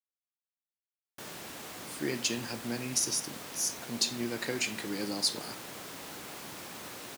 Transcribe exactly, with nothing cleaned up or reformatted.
Friedgen had many assistants continue their coaching careers elsewhere.